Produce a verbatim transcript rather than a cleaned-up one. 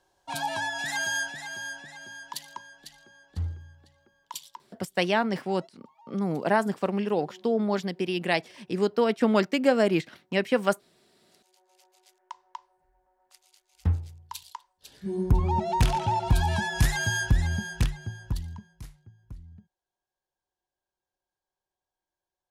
Постоянных вот, ну, разных формулировок, что можно переиграть. И вот то, о чем, Оль, ты говоришь, я вообще в восторге.